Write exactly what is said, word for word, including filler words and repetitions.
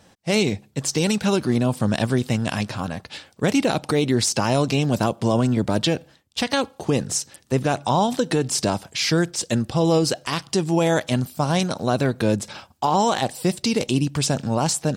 Hey, it's Danny Pellegrino from Everything Iconic. Ready to upgrade your style game without blowing your budget? Check out Quince. They've got all the good stuff, shirts and polos, activewear, and fine leather goods, all at fifty to eighty percent less than